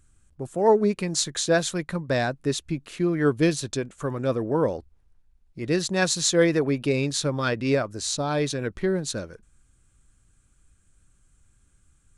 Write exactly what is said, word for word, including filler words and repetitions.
Before we can successfully combat this peculiar visitant from another world, it is necessary that we gain some idea of the size and appearance of it.